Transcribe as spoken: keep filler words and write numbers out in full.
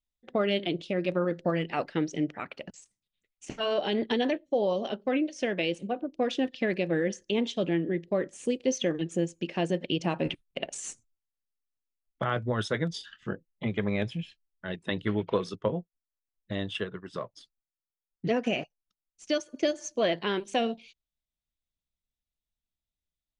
reported and caregiver reported outcomes in practice. So an, another poll, according to surveys, what proportion of caregivers and children report sleep disturbances because of atopic dermatitis? Five more seconds for incoming answers. All right, thank you. We'll close the poll and share the results. Okay, still, still split. Um, so